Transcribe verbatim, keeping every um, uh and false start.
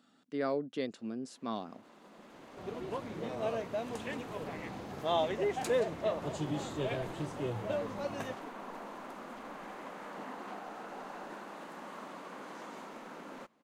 The old gentleman smiled.